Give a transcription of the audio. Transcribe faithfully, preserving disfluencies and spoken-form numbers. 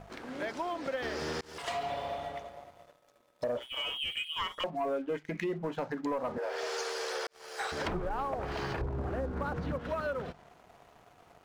¡Legumbre! Como el joystick y pulsa círculo rápido. ¡Cuidado! ¡Dale espacio, cuadro!